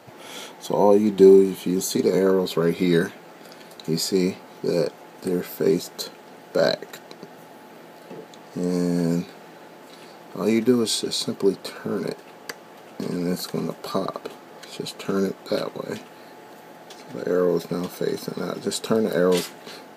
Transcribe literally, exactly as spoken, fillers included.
So all you do, if you see the arrows right here, you see that they're faced back, and all you do is just simply turn it, and it's going to pop. Just turn it that way. So the arrow is now facing out. Just turn the arrows